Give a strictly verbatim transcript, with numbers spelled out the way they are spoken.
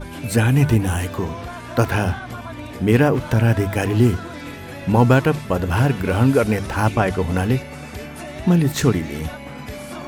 जाने दिन आएको तथा मेरा उत्तराधिकारीले मबाट पदभार ग्रहण गर्ने थाहा पाएको हुनाले मैले छोडिदिएँ।